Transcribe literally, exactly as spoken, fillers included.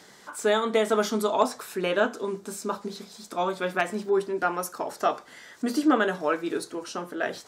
Und der ist aber schon so ausgeflattert und das macht mich richtig traurig, weil ich weiß nicht, wo ich den damals gekauft habe. Müsste ich mal meine Haul-Videos durchschauen vielleicht.